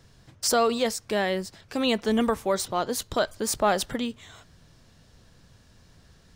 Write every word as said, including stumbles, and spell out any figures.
So yes, guys, coming at the number four spot. This put this spot is pretty